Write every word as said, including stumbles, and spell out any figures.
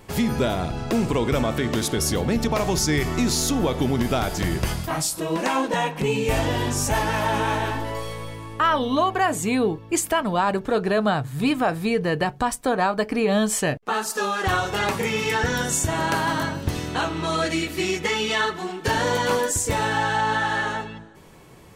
Vida, um programa feito especialmente para você e sua comunidade. Pastoral da Criança. Alô Brasil! Está no ar o programa Viva a Vida da Pastoral da Criança. Pastoral da Criança, amor e vida em abundância.